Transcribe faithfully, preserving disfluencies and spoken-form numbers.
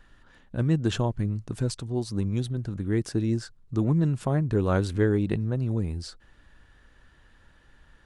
Amid the shopping, the festivals, the amusement of the great cities, the women find their lives varied in many ways.